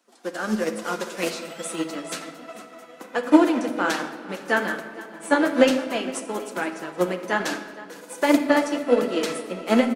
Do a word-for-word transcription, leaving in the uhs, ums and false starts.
with under its arbitration procedures. According to File, McDonough, son of late famed sportswriter Will McDonough, spent thirty-four years in N F L